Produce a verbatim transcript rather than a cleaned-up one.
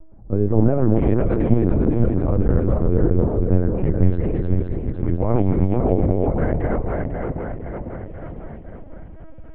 But it'll never be enough to win the other energy. We want to